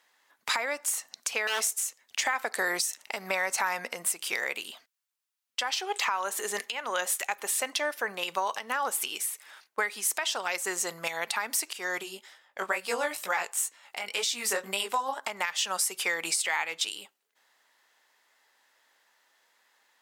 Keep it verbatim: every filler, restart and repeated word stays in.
Pirates, terrorists, traffickers, and maritime insecurity. Joshua Tallis is an analyst at the Center for Naval Analyses, where he specializes in maritime security, irregular threats, and issues of naval and national security strategy.